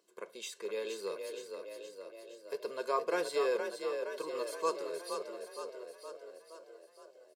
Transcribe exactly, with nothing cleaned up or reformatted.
в практической реализации. Это многообразие трудно складывается.